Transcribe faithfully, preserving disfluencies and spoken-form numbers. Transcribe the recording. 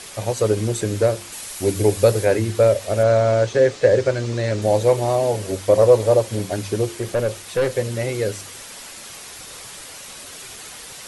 حصل الموسم ده ودروبات غريبة. أنا شايف تقريبا إن معظمها وقرارات غلط من أنشيلوتي، فأنا شايف إن هي